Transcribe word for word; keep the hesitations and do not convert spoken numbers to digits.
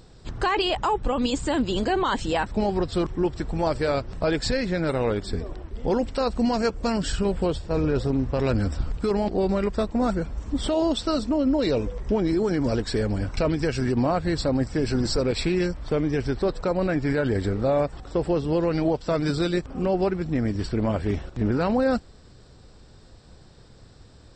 care au promis să învingă mafia. Cum a vrut să lupte cu mafia Alexei, generalul Alexei? O luptat cu mafia până și a fost ales în Parlament. Pe urmă o mai luptat cu mafia. S-au stăs, nu, nu el. Unii, unii Alexei mai. Se amintește de mafie, se amintește de sărășie, se amintește de tot cam înainte de alegeri. Dar cât au fost Voroni opt ani de zile, nu a vorbit nimeni despre mafie. Dar măia